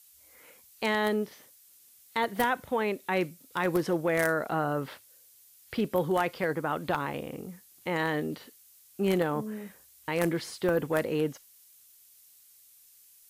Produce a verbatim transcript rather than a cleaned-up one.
And at that point, I I was aware of people who I cared about dying. And, you know, mm. I understood what AIDS